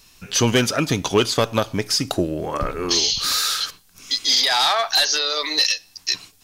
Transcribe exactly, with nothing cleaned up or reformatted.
Schon wenn es anfängt, Kreuzfahrt nach Mexiko. Also. Ja, also